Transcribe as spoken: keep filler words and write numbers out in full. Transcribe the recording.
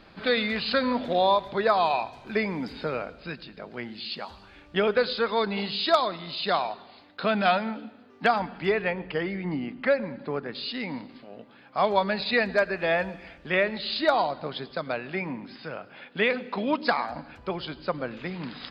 对于生活，不要吝啬自己的微笑。有的时候你笑一笑，可能让别人给予你更多的幸福。而我们现在的人，连笑都是这么吝啬，连鼓掌都是这么吝啬。